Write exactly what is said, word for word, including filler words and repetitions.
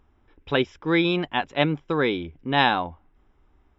Place green at M three, now.